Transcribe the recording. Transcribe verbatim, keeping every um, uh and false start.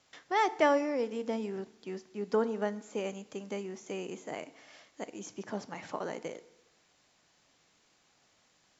when I tell you already then you you you don't even say anything then you say it's like like it's because my fault like that